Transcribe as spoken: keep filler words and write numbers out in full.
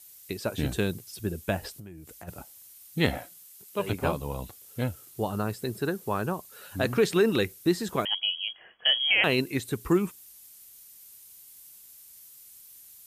it's actually yeah. turned to be the best move ever. Yeah, lovely part go. of the world. Yeah, what a nice thing to do. Why not? Mm-hmm. Uh, Chris Lindley, this is quite. Is to prove